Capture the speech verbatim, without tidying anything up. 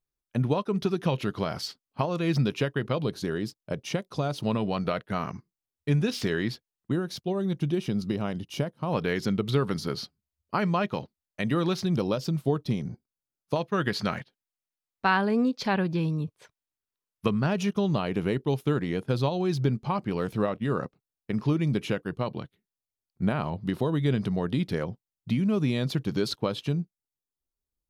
And welcome to the Culture Class, Holidays in the Czech Republic series at Czech Class one oh one dot com. In this series, we are exploring the traditions behind Czech holidays and observances. I'm Michael, and you're listening to Lesson fourteen, Walpurgis Night. Pálení čarodějnic. The magical night of April thirtieth has always been popular throughout Europe, including the Czech Republic. Now, before we get into more detail, do you know the answer to this question?